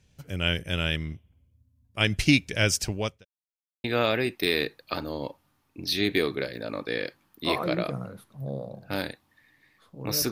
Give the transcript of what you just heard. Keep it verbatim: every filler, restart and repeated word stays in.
and I and I'm I'm peaked as to what. が歩いてあのじゅうびょうぐらいなので家から。いいじゃないですか。はい。もうす